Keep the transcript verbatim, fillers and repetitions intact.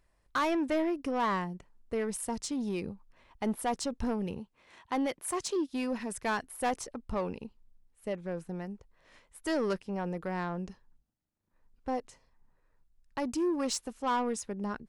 I am very glad there is such a you and such a pony, and that such a you has got such a pony, said Rosamond, still looking on the ground. But I do wish the flowers would not